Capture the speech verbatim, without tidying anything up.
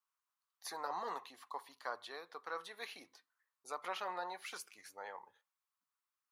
Cynamonki w Kofikadzie to prawdziwy hit. Zapraszam na nie wszystkich znajomych.